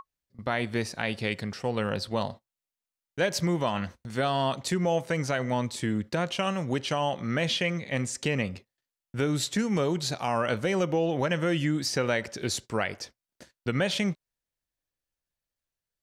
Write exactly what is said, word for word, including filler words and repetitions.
by this I K controller as well. Let's move on. There are two more things I want to touch on, which are meshing and skinning. Those two modes are available whenever you select a sprite. The meshing